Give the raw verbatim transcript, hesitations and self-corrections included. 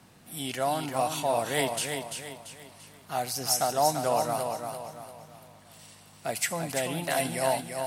ایران و خارج عرض سلام دارم و چون در این ایام